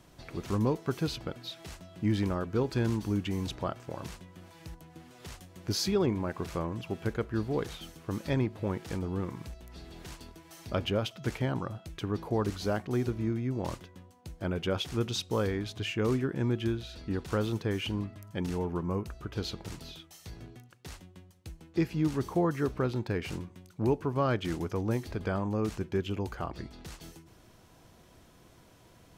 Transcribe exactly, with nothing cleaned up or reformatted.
with remote participants using our built-in BlueJeans platform. The ceiling microphones will pick up your voice from any point in the room. Adjust the camera to record exactly the view you want, and adjust the displays to show your images, your presentation, and your remote participants. If you record your presentation, we'll provide you with a link to download the digital copy.